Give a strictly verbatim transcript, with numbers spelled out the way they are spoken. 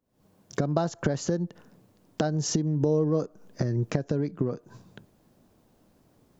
Gambas Crescent, Tan SIM Boh Road and Caterick Road.